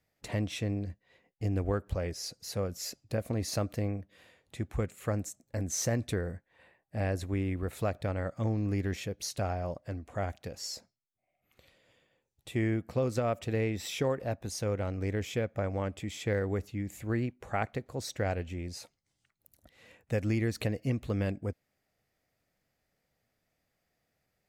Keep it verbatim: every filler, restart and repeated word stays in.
tension in the workplace. So it's definitely something to put front and center as we reflect on our own leadership style and practice. To close off today's short episode on leadership, I want to share with you three practical strategies that leaders can implement with